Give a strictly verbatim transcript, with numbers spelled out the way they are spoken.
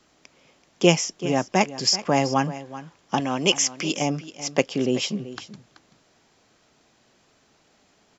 Guess we are back to square one on our next P M speculation.